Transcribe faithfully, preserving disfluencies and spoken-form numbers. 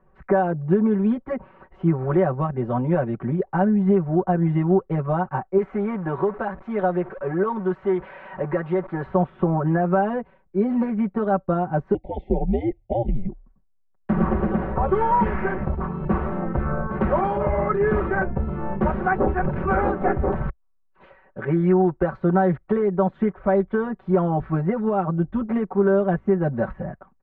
Jusqu'à deux mille huit, si vous voulez avoir des ennuis avec lui, amusez-vous, amusez-vous. Eva a essayé de repartir avec l'un de ses gadgets sans son aval. Il n'hésitera pas à se transformer en Ryu. Ryu, personnage clé dans Street Fighter qui en faisait voir de toutes les couleurs à ses adversaires.